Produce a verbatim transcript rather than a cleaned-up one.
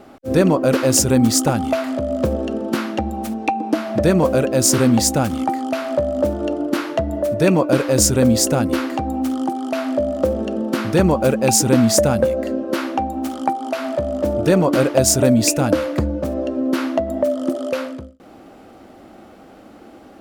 Demo R S Remi Staniek. Demo R S Remi Staniek. Demo R S Remi Staniek. Demo R S Remi Staniek. Demo R S Remi Staniek.